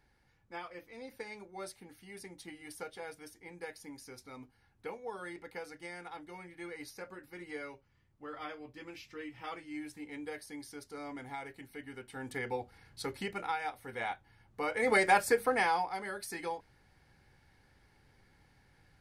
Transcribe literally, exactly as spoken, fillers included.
Now, if anything was confusing to you, such as this indexing system, don't worry, because again, I'm going to do a separate video where I will demonstrate how to use the indexing system and how to configure the turntable. So keep an eye out for that. But anyway, that's it for now. I'm Eric Siegel.